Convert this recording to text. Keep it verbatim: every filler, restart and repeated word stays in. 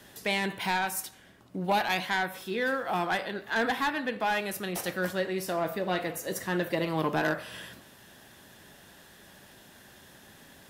expand past what I have here. Um, I, and I haven't been buying as many stickers lately, so I feel like it's, it's kind of getting a little better.